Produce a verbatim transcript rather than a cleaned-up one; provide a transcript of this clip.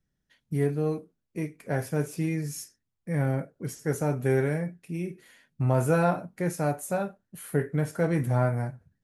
ये लोग एक ऐसा चीज इसके साथ दे रहे हैं कि मजा के साथ साथ फिटनेस का भी ध्यान है।